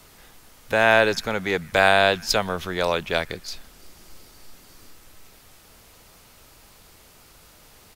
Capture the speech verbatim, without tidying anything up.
that it's going to be a bad summer for Yellow Jackets.